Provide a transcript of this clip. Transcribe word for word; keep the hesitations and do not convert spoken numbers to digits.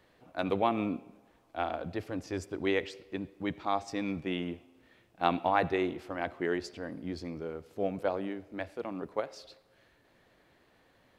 And the one uh, difference is that we actually in, we pass in the um, I D from our query string using the form value method on request.